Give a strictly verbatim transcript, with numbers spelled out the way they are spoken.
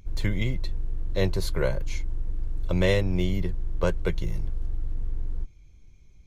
To eat and to scratch, a man need but begin.